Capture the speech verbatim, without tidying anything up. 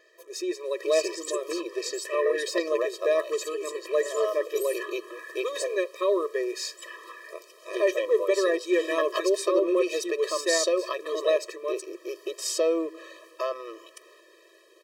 the season, like the last two months. To me, this is uh, when you're saying like his back was hurting him, his legs were affected, like it, it, it losing that power base. I think we have a better idea now of just how much he was sapped in those last two months. It, it, it's so, um,